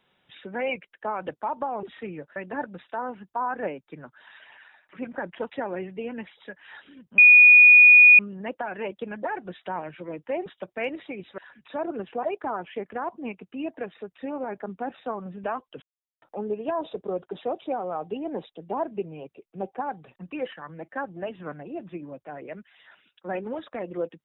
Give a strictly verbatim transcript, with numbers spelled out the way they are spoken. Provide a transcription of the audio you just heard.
veikt kāda pabalsīju vai darba stāža pārreikinu. Pirmkārt, sociālais dienests nepārreikina darba stāžu vai pensta pensijas. Sarunas laikā šie krāpnieki pieprasa cilvēkam personas datus. Un ir jāsaprot, ka sociālā dienesta darbinieki nekad, un tiešām nekad nezvana iedzīvotājiem, lai noskaidrotu,